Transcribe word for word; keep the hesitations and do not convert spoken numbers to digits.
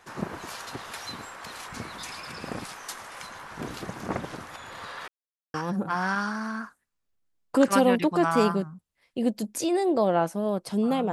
아, 아, 그런 그것처럼 똑같아. 이거, 요리구나. 이것도 찌는 거라서 전날 아.